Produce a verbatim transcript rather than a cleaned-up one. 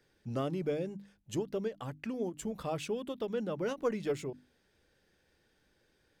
નાની બહેન, જો તમે આટલું ઓછું ખાશો તો તમે નબળાં પડી જશો.